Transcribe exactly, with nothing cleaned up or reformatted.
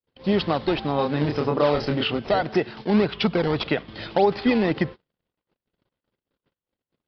Тішна точно на одне місце забрали собі швейцарці, у них чотири очки. А от фіни, які